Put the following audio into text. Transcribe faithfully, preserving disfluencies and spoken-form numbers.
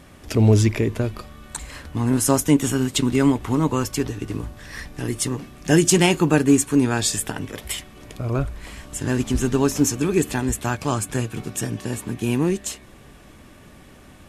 muzika i tako. Molim vas, ostanite sada da ćemo da imamo puno gostiju da vidimo da li, ćemo, da li će neko bar da ispuni vaše standardi. Hvala. Sa velikim zadovoljstvom sa druge strane stakla ostaje producent Vesna Gemović.